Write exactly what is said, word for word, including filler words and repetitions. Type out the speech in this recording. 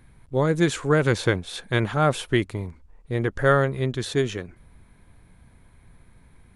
Why this reticence and half-speaking and apparent indecision?